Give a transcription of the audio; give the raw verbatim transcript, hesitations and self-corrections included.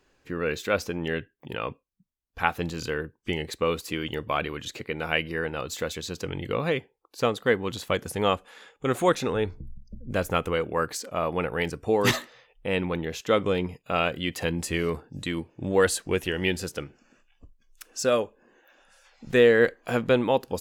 If you're really stressed and you're, you know, pathogens are being exposed to you, and your body would just kick into high gear, and that would stress your system, and you go, hey, sounds great, we'll just fight this thing off. But unfortunately, that's not the way it works. Uh, when it rains, it pours. And when you're struggling, uh, you tend to do worse with your immune system. So there have been multiple